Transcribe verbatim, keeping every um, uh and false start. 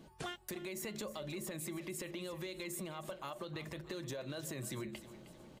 फिर गाइस जो अगली सेंसिटिविटी सेटिंग है वे गाइस यहाँ पर आप लोग देख सकते हो जर्नल सेंसिटिविटी।